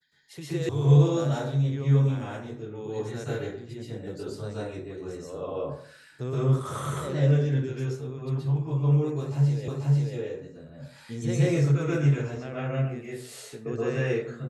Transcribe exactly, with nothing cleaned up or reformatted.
실제 더 나중에 비용이 많이 들고 회사 레퓨테이션에도 손상이 되고 해서 더 큰 에너지를 들여서 그걸 전부 허물고 다시 다시 지어야 되잖아요. 인생에서 그런 일을 하지 말라는 게 노자의 큰